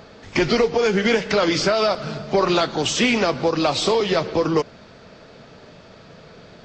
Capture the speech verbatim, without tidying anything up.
Que tú no puedes vivir esclavizada por la cocina, por las ollas, por los...